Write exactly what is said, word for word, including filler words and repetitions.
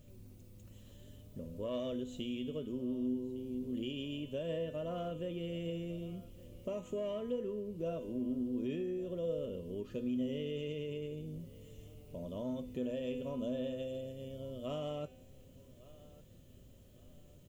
L'on boit le cidre doux, l'hiver à la veillée, parfois le loup-garou hurle aux cheminées, pendant que les grands-mères racontent